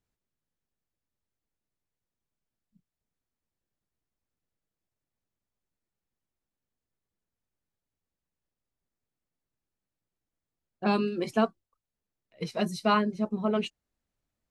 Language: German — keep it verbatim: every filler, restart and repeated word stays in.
Ähm, ich glaube, ich, also ich war, ich habe in Holland